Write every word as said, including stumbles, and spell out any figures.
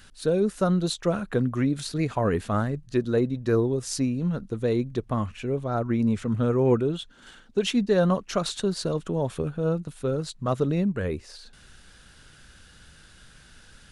So thunderstruck and grievously horrified did Lady Dilworth seem at the vague departure of Irene from her orders, that she dare not trust herself to offer her the first motherly embrace.